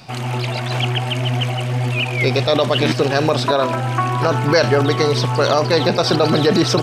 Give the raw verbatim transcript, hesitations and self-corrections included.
Oke, kita udah pakai stun hammer sekarang. Not bad, you're making. Oke, kita sudah menjadi